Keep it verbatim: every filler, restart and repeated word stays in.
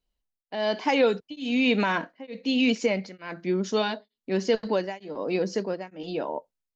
呃，它有地域吗？它有地域限制吗？比如说有些国家有，有些国家没有。